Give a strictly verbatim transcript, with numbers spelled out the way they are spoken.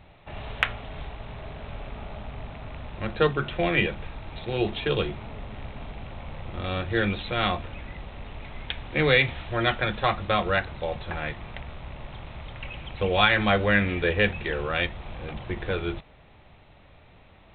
October twentieth. It's a little chilly uh, here in the south. Anyway, we're not going to talk about racquetball tonight. So why am I wearing the headgear, right? It's because it's